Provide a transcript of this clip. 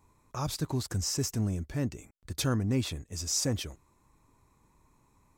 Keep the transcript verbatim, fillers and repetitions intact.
Obstacles consistently impending, determination is essential.